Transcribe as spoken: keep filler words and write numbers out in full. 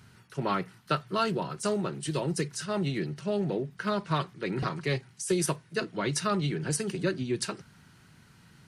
同埋特拉華州民主黨籍參議員湯姆卡柏領銜嘅四十一位參議員喺星期一二月七